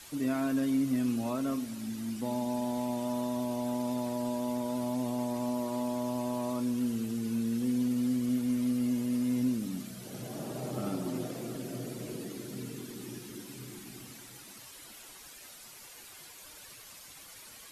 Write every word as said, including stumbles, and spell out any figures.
عليهم ولا الضالين.